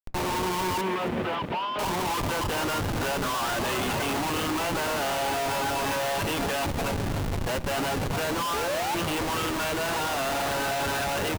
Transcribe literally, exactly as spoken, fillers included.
استقاموا تتنزل عليهم الملائكة تتنزل عليهم الملائكة